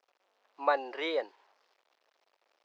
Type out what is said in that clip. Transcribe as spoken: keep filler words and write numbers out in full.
มันเรียน